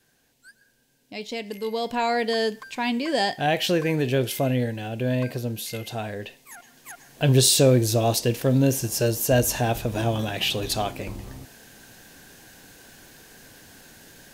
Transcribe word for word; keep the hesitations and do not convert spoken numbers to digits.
You actually had the willpower to try and do that. I actually think the joke's funnier now doing it because I'm so tired. I'm just so exhausted from this, it says that's half of how I'm actually talking.